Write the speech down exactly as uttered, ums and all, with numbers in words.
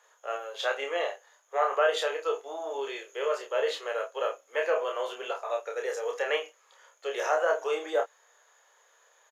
शादी में वहाँ बारिश आ गई तो पूरी बेवासी बारिश मेरा पूरा मेकअप नौजुबिल्लाह खराब कर दिया ऐसा बोलते नहीं। तो लिहाजा कोई भी